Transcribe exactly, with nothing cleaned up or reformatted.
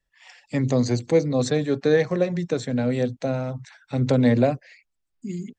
Entonces, pues no sé, yo te dejo la invitación abierta, Antonella, y